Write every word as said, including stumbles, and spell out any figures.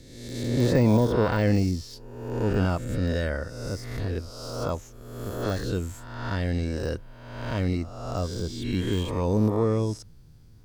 saying multiple ironies woven up in there. That's kind of self-reflexive irony, that irony of the speaker's role in the world.